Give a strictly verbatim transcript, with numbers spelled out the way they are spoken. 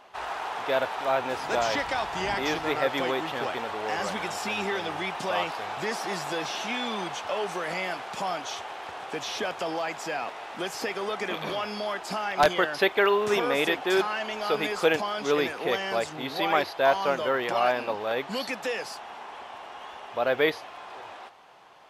You gotta find this guy. Let's check out the action. He is the heavyweight champion of the world. As right we can now. see here in the replay, Boxing. this is the huge overhand punch that shut the lights out. Let's take a look at it one more time I here. particularly Perfect made it, dude, so he couldn't really kick. Like, you right see my stats aren't very button. high in the legs. Look at this. But I based